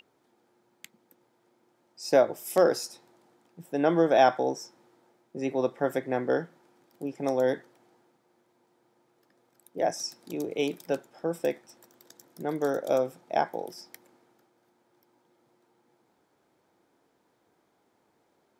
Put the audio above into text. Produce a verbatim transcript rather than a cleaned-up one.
So first, if the number of apples is equal to perfect number, we can alert, yes, you ate the perfect number of apples.